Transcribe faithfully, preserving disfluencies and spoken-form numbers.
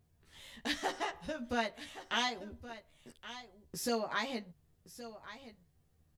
but I, but I, so I had, so I had